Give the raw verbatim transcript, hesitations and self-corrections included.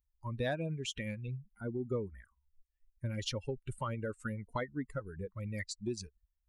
On that understanding I will go now, and I shall hope to find our friend quite recovered at my next visit.